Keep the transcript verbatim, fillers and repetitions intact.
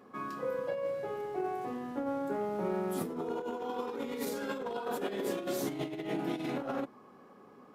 主，你是我最珍惜的。